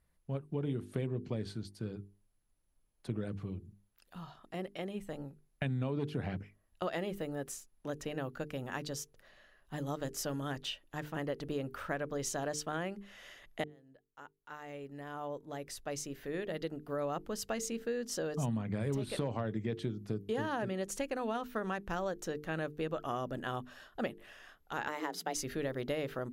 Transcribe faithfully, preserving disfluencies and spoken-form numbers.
What What are your favorite places to to grab food? Oh, and anything. And know that you're happy. Oh, anything that's Latino cooking. I just, I love it so much. I find it to be incredibly satisfying. And I, I now like spicy food. I didn't grow up with spicy food, so it's... Oh, my God. It taken, was so hard to get you to... to yeah, to, I mean, it's taken a while for my palate to kind of be able... Oh, but now, I mean, I, I have spicy food every day from